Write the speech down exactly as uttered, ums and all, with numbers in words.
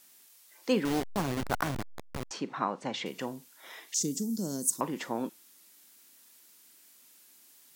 例如放一个暗气泡在水中，水中的草履虫